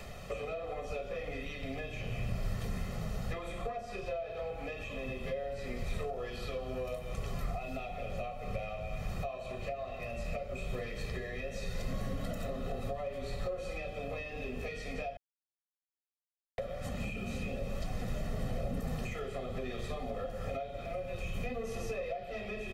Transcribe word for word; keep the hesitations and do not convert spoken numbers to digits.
But another one's that thing you even mentioned. It was requested that I don't mention any embarrassing stories, so uh, I'm not going to talk about Officer Callahan's pepper spray experience, where he was cursing at the wind and facing back. You should have seen it. I'm sure it's on the video somewhere. And I, I needless to say, I can't mention